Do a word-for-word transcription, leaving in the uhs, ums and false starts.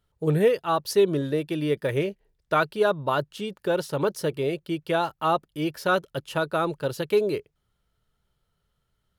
उन्हें आपसे मिलने के लिए कहें, ताकि आप बातचीत कर समझ सकें कि क्या आप एक साथ अच्छा काम कर सकेंगे.